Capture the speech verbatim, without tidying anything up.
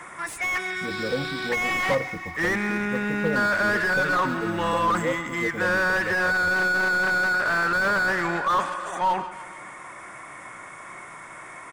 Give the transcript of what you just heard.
إن أجل الله إذا جاء لا يؤخر